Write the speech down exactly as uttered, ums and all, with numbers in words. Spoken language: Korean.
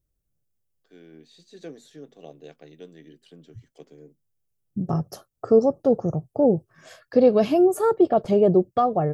그 실질적인 수익은 더 난다. 약간 이런 얘기를 들은 적이 있거든. 맞아. 그것도 그렇고, 그리고 행사비가 되게 높다고 알고